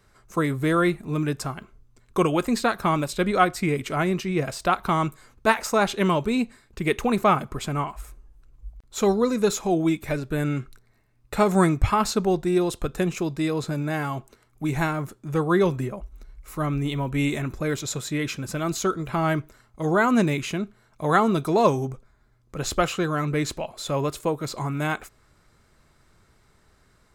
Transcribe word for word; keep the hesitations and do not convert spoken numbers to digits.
for a very limited time. Go to withings dot com, that's W I T H I N G S dot com, backslash M L B to get twenty-five percent off. So really this whole week has been covering possible deals, potential deals, and now we have the real deal from the M L B and Players Association. It's an uncertain time around the nation, around the globe, but especially around baseball. So let's focus on that.